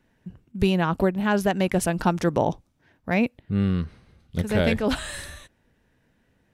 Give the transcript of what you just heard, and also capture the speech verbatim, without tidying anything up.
being awkward, and how does that make us uncomfortable? Right? Because mm, okay. I think a lot